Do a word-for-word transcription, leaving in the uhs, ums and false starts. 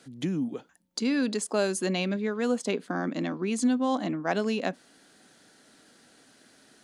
Do. Do disclose the name of your real estate firm in a reasonable and readily